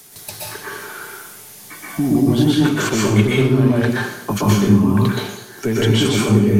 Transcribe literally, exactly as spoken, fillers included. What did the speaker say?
Musik von Begebenheit auf dem Markt, welches von